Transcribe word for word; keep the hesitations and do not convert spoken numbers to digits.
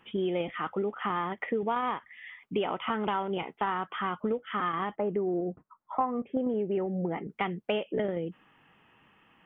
ทีเลยค่ะคุณลูกค้าคือว่าเดี๋ยวทางเราเนี่ยจะพาคุณลูกค้าไปดูห้องที่มีวิวเหมือนกันเป๊ะเลย